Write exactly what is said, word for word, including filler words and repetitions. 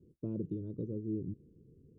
party, una cosa así.